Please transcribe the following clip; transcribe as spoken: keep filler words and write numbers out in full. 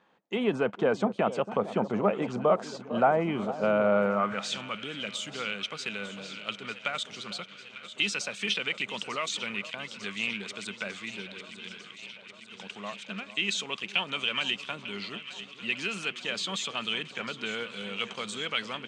Et il y a des applications qui en tirent profit. On peut jouer à Xbox Live euh, en version mobile là-dessus. Là, je pense que c'est le, le Ultimate Pass, quelque chose comme ça. Et ça s'affiche avec les contrôleurs sur un écran qui devient l'espèce de pavé de, de, de, de contrôleur, finalement. Et sur l'autre écran, on a vraiment l'écran de jeu. Il existe des applications sur Android qui permettent de euh, reproduire, par exemple,